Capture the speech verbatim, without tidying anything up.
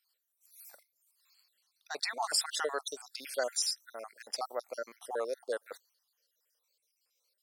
I do want to switch over to the defense um, and talk about them for a little bit.